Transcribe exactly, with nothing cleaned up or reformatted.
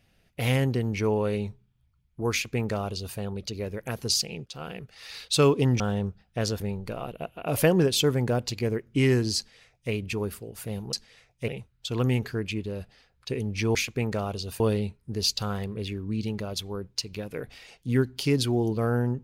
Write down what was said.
and enjoy worshiping God as a family together at the same time. So in time as a serving God, a family that's serving God together is a joyful family. So let me encourage you to to enjoy worshiping God as a family this time as you're reading God's word together. Your kids will learn